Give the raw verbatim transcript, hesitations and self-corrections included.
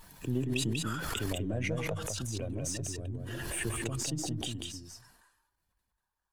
L'Éthiopie et la majeure partie de la Macédoine furent ainsi conquises.